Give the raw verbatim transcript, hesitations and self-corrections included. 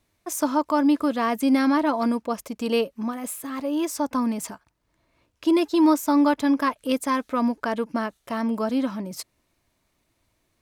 सहकर्मीको राजीनामा र अनुपस्थितिले मलाई साह्रै सताउनेछ किनकि म सङ्गठनका एचआर प्रमुखका रूपमा काम गरिरहनेछु।